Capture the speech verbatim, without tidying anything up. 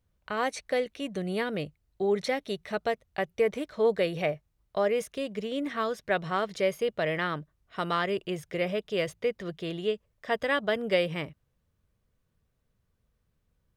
आज कल की दुनिया में, ऊर्जा की खपत अत्यधिक हो गई है, और इसके ग्रीनहाउस प्रभाव जैसे परिणाम, हमारे इस ग्रह के अस्तित्व के लिए, खतरा बन गए हैं.